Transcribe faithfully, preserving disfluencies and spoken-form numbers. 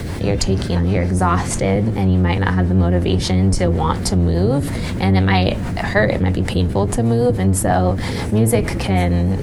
You're taking on, you're exhausted, and you might not have the motivation to want to move, and it might hurt, it might be painful to move, and so music can